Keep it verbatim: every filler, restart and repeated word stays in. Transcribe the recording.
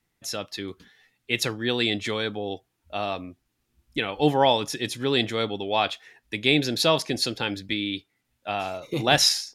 it's up to. It's a really enjoyable, um, you know, overall, it's it's really enjoyable to watch. The games themselves can sometimes be uh, less